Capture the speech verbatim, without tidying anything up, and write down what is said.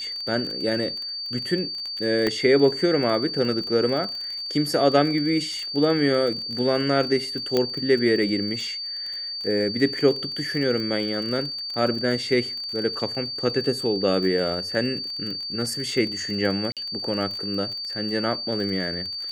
Ben yani bütün e, şeye bakıyorum abi, tanıdıklarıma. Kimse adam gibi iş bulamıyor. Bulanlar da işte torpille bir yere girmiş. E, bir de pilotluk düşünüyorum ben yandan. Harbiden şey, böyle kafam patates oldu abi ya. Sen n- nasıl bir şey düşüncen var bu konu hakkında? Sence ne yapmalıyım yani?